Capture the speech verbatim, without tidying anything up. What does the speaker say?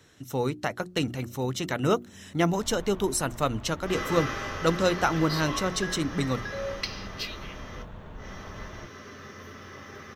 phối tại các tỉnh, thành phố trên cả nước nhằm hỗ trợ tiêu thụ sản phẩm cho các địa phương, đồng thời tạo nguồn hàng cho chương trình bình ổn